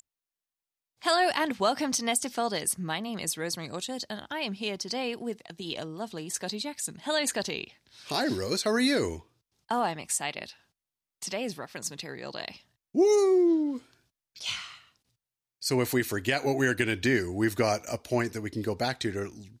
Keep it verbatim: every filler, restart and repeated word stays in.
Hello and welcome to Nested Folders. My name is Rosemary Orchard and I am here today with the lovely Scotty Jackson. Hello, Scotty. Hi, Rose. How are you? Oh, I'm excited. Today is reference material day. Woo! Yeah. So if we forget what we are going to do, we've got a point that we can go back to to